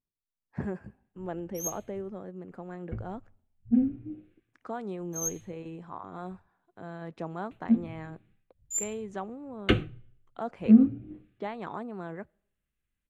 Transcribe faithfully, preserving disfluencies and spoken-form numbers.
Mình thì bỏ tiêu thôi, mình không ăn được ớt. Có nhiều người thì họ ờ, trồng ớt tại nhà, cái giống ờ, ớt hiểm, trái nhỏ nhưng mà rất